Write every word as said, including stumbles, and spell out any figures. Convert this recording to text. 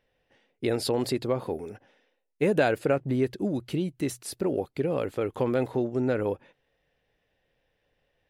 I en sån situation är därför att bli ett okritiskt språkrör för konventioner och